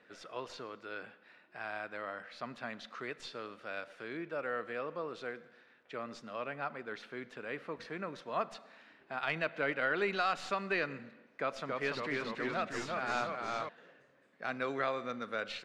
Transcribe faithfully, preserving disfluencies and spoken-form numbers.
Also, the, uh, there are sometimes crates of uh, food that are available. Is there, John's nodding at me. There's food today, folks. Who knows what? Uh, I nipped out early last Sunday and got some got pastries some and donuts. Uh, uh, I know rather than the vegetables.